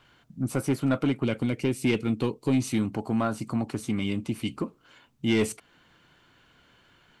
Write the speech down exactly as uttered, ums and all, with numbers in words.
O sea, sí es una película con la que sí de pronto coincido un poco más y como que sí me identifico. Y es